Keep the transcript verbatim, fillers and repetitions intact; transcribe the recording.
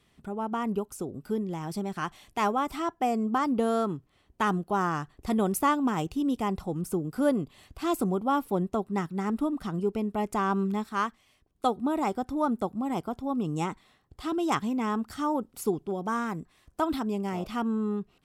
เพราะว่าบ้านยกสูงขึ้นแล้วใช่ไหมคะแต่ว่าถ้าเป็นบ้านเดิมต่ำกว่าถนนสร้างใหม่ที่มีการถมสูงขึ้นถ้าสมมุติว่าฝนตกหนักน้ำท่วมขังอยู่เป็นประจำนะคะตกเมื่อไหร่ก็ท่วมตกเมื่อไหร่ก็ท่วมอย่างเงี้ยถ้าไม่อยากให้น้ำเข้าสู่ตัวบ้านต้องทำยังไงท